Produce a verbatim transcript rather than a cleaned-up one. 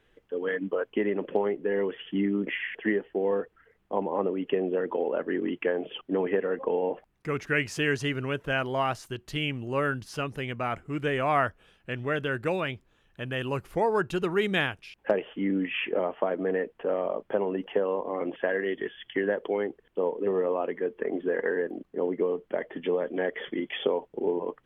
to win, but getting a point there was huge. Three or four um, on the weekends, our goal every weekend. You know, we hit our goal. Coach Greg Sears, even with that loss, the team learned something about who they are and where they're going, and they look forward to the rematch. Had a huge uh, five-minute uh, penalty kill on Saturday to secure that point. So there were a lot of good things there, and you know we go back to Gillette next week, so we'll look